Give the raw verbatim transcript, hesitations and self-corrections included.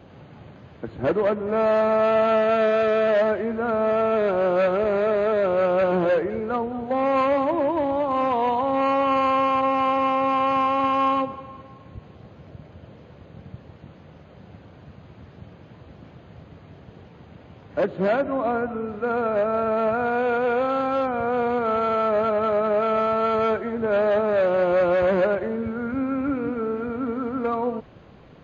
أشهد أن لا إله إلا الله. أشهد أن لا إله